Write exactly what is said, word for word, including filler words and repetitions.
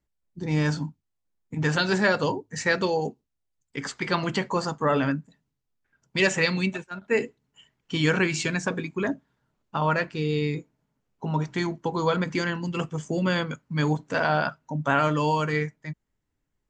No tenía eso. Interesante ese dato. Ese dato explica muchas cosas probablemente. Mira, sería muy interesante que yo revisione esa película ahora que como que estoy un poco igual metido en el mundo de los perfumes, me, me gusta comparar olores,